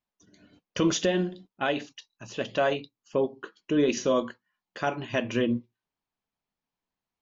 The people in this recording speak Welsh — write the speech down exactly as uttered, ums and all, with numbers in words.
Twngsten, aifft, athletau, ffowc, dwyieithog, carnhedryn.